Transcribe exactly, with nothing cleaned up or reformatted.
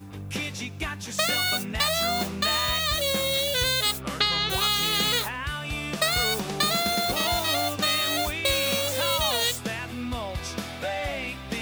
Kid, you got yourself a natural knack. Learn from watching how you grow. Oh, then we toss that mulch, bake